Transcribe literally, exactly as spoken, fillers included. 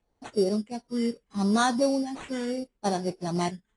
tuvieron que acudir a más de una sede para reclamar